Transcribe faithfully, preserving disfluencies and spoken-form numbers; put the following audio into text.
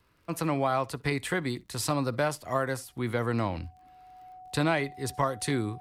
once in a while to pay tribute to some of the best artists we've ever known. Tonight is part two